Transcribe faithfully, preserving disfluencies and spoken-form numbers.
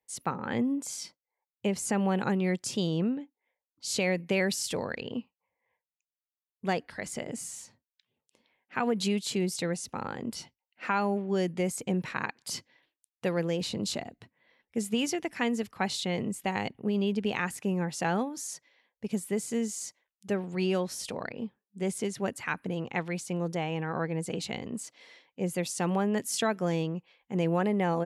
respond if someone on your team shared their story like Chris's? How would you choose to respond? How would this impact the relationship? Because these are the kinds of questions that we need to be asking ourselves, because this is the real story. This is what's happening every single day in our organizations. Is there someone that's struggling and they want to know,